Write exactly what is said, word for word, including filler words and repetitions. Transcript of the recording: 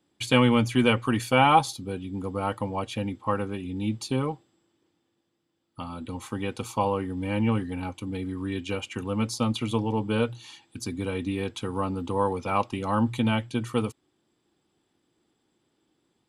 I understand we went through that pretty fast, but you can go back and watch any part of it you need to. Uh, don't forget to follow your manual. You're going to have to maybe readjust your limit sensors a little bit. It's a good idea to run the door without the arm connected for the